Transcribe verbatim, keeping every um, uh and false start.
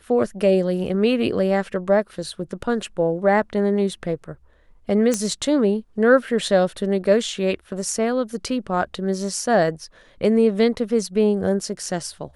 forth gaily immediately after breakfast with the punch bowl wrapped in a newspaper, and Missus Toomey nerved herself to negotiate for the sale of the teapot to Missus Sudds in the event of his being unsuccessful.